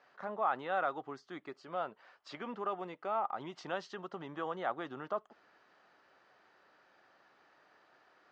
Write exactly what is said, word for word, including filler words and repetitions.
한 거 아니야 라고 볼 수도 있겠지만 지금 돌아보니까 이미 지난 시즌부터 민병헌이 야구에 눈을 떴고